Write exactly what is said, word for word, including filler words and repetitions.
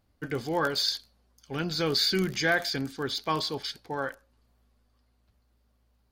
After divorce, Alenzo sued Jackson for spousal support.